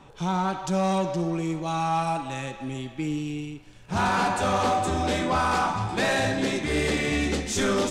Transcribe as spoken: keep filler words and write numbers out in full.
Hot dog dooley-wah, let me be. Hot dog dooley-wah, let me be. Shoes